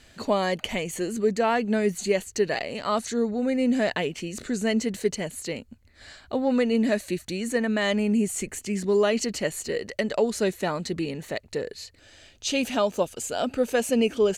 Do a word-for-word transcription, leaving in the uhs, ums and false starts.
Acquired cases were diagnosed yesterday after a woman in her eighties presented for testing. A woman in her fifties and a man in his sixties were later tested and also found to be infected. Chief Health Officer Professor Nicholas